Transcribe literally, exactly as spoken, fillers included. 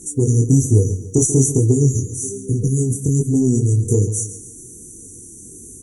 This was the warehouse containing five million in goods.